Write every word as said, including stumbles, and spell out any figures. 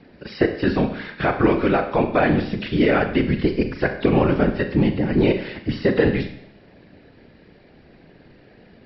cette saison. Rappelons que la campagne sucrière a débuté exactement le vingt-sept mai dernier et cette industrie